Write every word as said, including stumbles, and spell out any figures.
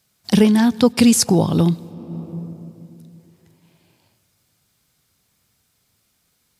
Renato Criscuolo.